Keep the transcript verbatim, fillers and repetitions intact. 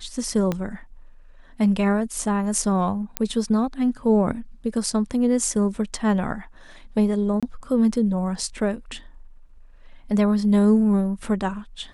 the silver. And Garrett sang a song, which was not encored, because something in the silver tenor made a lump come into Nora's throat. And there was no room for that.